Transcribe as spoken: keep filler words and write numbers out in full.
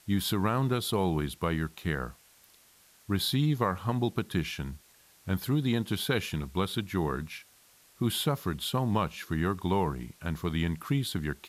You surround us always by your care. Receive our humble petition, and through the intercession of Blessed George, who suffered so much for your glory and for the increase of your